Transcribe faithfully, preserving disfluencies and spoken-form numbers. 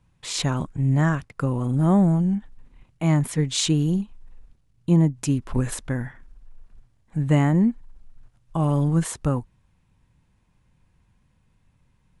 "Shalt not go alone," answered she, in a deep whisper. Then all was spoken.